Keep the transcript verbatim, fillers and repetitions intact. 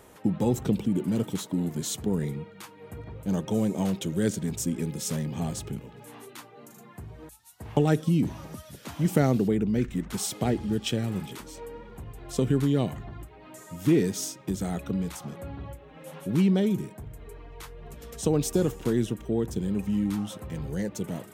who both completed medical school this spring and are going on to residency in the same hospital. Like you, you found a way to make it despite your challenges. So here we are. This is our commencement. We made it. So instead of praise reports and interviews and rants about